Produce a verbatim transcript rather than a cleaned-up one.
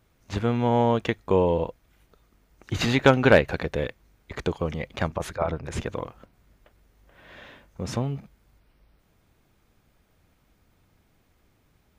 自分も結構いちじかんぐらいかけて行くところにキャンパスがあるんですけど、そん、